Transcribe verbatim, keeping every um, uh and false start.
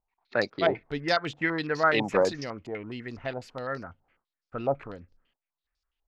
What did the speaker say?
Thank you. Right, but that was during the Ryan Sessegnon deal, leaving Hellas Verona for Lokeren.